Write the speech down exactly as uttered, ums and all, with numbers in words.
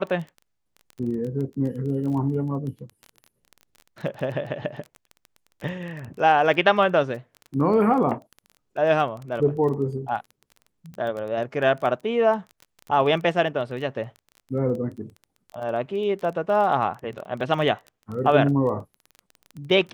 Sí, ese es el que más me llama la atención. ¿La, ¿La quitamos entonces? No, déjala. La dejamos, dale. Deporte, pues. Sí. Ah, dale, pero voy a crear partida. Ah, voy a empezar entonces, ya esté. Dale, tranquilo. A ver, aquí, ta, ta, ta. Ajá, listo. Empezamos ya. A ver, a ver. ¿Cómo me va? ¿De